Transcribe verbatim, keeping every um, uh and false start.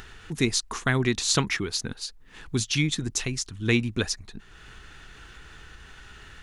This crowded sumptuousness was due to the taste of Lady Blessington.